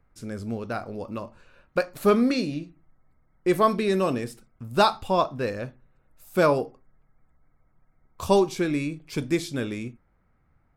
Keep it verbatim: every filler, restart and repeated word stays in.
and there's more of that and whatnot. But for me, if I'm being honest, that part there felt culturally, traditionally,